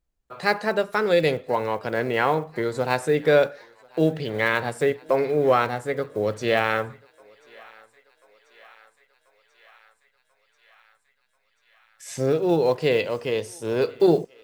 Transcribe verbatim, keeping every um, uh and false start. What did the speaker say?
它它的范围有点广哦，可能你要比如说它是一个物品啊，它是一个动物啊，它是一个国家，食物，OK OK，食物。